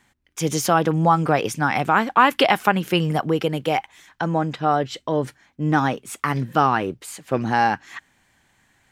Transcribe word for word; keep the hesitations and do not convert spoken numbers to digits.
to decide on one greatest night ever. I, I get a funny feeling that we're going to get a montage of nights and vibes from her.